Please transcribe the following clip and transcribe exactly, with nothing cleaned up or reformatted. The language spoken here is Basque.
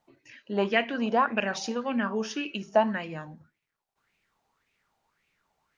Lehiatu dira Brasilgo nagusi izan nahian.